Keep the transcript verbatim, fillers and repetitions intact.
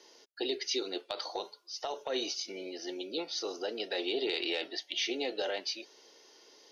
Коллективный подход стал поистине незаменим в создании доверия и обеспечении гарантий.